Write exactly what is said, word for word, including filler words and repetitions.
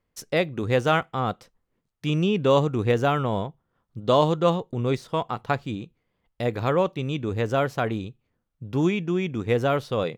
এক দুহেজাৰ আঠ, তিনি দহ দুহেজাৰ ন, দহ দহ ঊনৈছশ আঠাশী, এঘাৰ তিনি দুহেজাৰ চাৰি, দুই দুই দুহেজাৰ ছয়